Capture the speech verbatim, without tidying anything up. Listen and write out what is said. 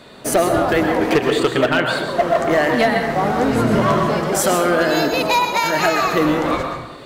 So the kid was stuck in the house. Yeah. Yeah. So uh, I helped him